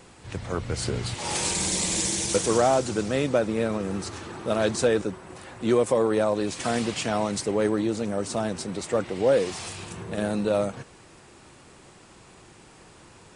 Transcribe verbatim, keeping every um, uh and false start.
the purpose is. If the rods have been made by the aliens, then I'd say that the U F O reality is trying to challenge the way we're using our science in destructive ways. And uh,